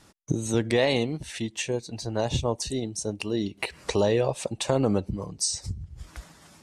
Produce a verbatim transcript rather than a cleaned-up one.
The game featured international teams and league, playoff and tournament modes.